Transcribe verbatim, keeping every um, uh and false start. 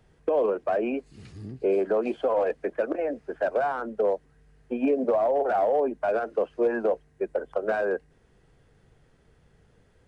todo el país, uh-huh. eh, lo hizo especialmente cerrando, siguiendo ahora, hoy, pagando sueldos de personal